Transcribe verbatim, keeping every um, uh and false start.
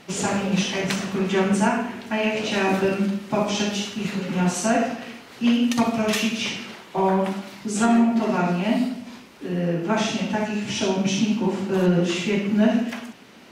Sami mieszkańcy Grudziądza, a ja chciałabym poprzeć ich wniosek i poprosić o zamontowanie właśnie takich przełączników świetnych